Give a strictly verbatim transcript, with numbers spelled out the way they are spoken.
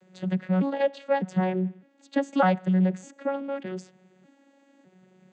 to the kernel edge runtime. It's just like the Linux kernel modus.